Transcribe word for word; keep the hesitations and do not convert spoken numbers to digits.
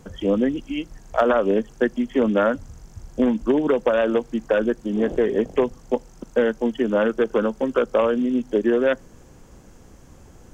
y a la vez peticionar un rubro para el hospital de Clínica que estos eh, funcionarios que fueron contratados del Ministerio de